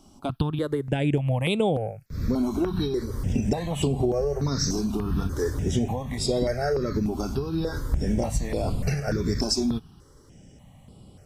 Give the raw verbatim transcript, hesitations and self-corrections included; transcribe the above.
convocatoria de Dairo Moreno. Bueno, creo que Dairo es un jugador más dentro del plantel. Es un jugador que se ha ganado la convocatoria en base a, a lo que está haciendo